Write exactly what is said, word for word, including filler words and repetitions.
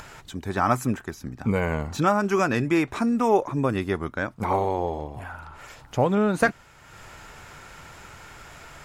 좀 되지 않았으면 좋겠습니다. 네. 지난 한 주간 엔비에이 판도 한번 얘기해 볼까요? 오. 저는 색